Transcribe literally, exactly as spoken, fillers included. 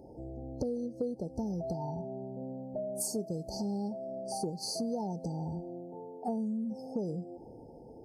卑微的代祷，赐给他所需要的恩惠。